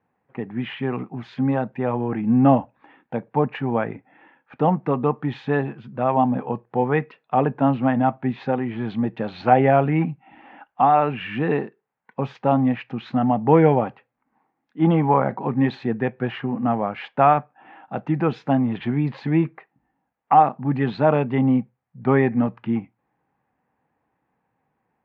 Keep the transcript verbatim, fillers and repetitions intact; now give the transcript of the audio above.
keď vyšiel usmiatý a hovorí, no, tak počúvaj, v tomto dopise dávame odpoveď, ale tam sme aj napísali, že sme ťa zajali a že ostaneš tu s nama bojovať. Iný vojak odnesie depešu na váš štáb a ty dostaneš výcvik a budeš zaradený do jednotky